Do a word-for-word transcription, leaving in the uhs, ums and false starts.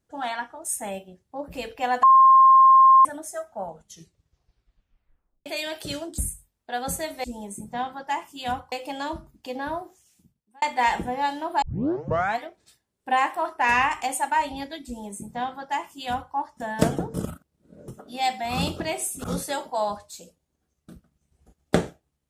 com ela consegue. Por quê? Porque ela dá no seu corte. Tenho aqui um pra você ver. Então eu vou estar aqui, ó, que não que não vai dar, vai, não vai trabalho para cortar essa bainha do jeans. Então eu vou estar aqui, ó, cortando, e é bem preciso o seu corte.